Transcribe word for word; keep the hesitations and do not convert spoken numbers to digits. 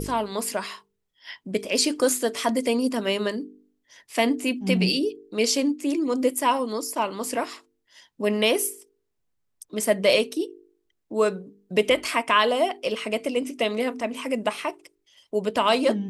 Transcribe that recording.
على المسرح بتعيشي قصة حد تاني تماما، فانتي مم. بتبقي مش انتي لمدة ساعة ونص على المسرح والناس مصدقاكي وبتضحك على الحاجات اللي انتي بتعمليها، بتعملي حاجة تضحك وبتعيط مم.